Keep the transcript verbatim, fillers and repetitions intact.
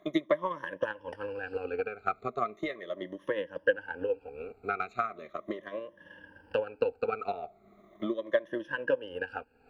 จริงๆไปห้องอาหารกลางของทางโรงแรมเราเลยก็ได้นะครับเพราะตอนเที่ยงเนี่ยเรามีบุฟเฟ่ครับเป็นอาหารรวมของนานาชาติเลยครับมีทั้งตะวันตกตะวันออกรวมกันฟิวชั่นก็มีนะครับ